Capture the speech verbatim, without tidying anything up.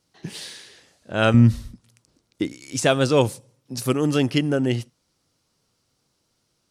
ähm, ich sage mal so, von unseren Kindern nicht